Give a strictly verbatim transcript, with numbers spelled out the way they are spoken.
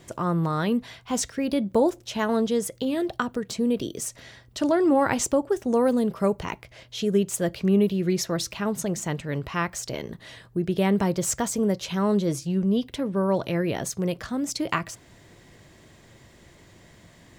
online has created both challenges and opportunities. To learn more, I spoke with Laurelyn Kropek. She leads the Community Resource Counseling Center in Paxton. We began by discussing the challenges unique to rural areas when it comes to access.